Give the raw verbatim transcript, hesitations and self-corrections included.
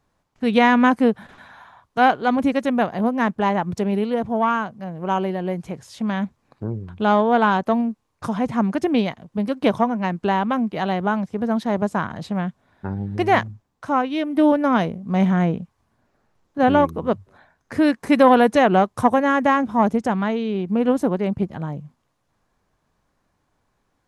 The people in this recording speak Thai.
คือแย่มากคือก็แล้วบางทีก็จะแบบไอ้พวกงานแปลแบบมันจะมีเรื่อยๆเพราะว่าเอ่อเวลาเราเรียนเรียนเท็กซ์ใช่ไหมอืมแล้วเวลาต้องเขาให้ทำก็จะมีอ่ะมันก็เกี่ยวข้องกับงานแปลบ้างอะไรบ้างที่ไม่ต้องใช้ภาษาใช่ไหมอ่ก็เนี่ยาขอยืมดูหน่อยไม่ให้แล้วอืมเราก็แบบคือคือโดนแล้วเจ็บแล้วเขาก็หน้าด้านพอที่จะไม่ไม่รู้สึกว่าตัวเองผิดอะไร